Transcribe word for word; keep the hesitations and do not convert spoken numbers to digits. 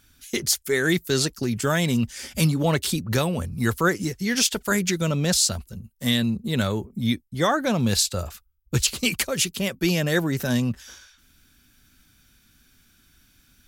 It's very physically draining, and you want to keep going. You're afraid, you're just afraid you're going to miss something. And, you know, you, you are going to miss stuff, but you can't, because you can't be in everything.